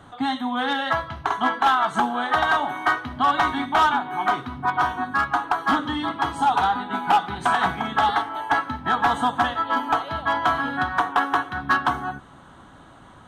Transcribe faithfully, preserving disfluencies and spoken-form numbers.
Quem doer no caso eu tô indo embora. De saudade de cabeça erguida eu vou sofrer.